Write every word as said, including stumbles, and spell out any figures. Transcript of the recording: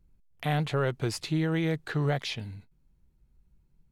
Anteroposterior correction.